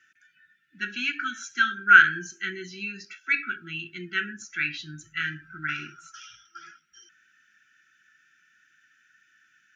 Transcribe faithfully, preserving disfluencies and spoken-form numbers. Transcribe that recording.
The vehicle still runs and is used frequently in demonstrations and parades.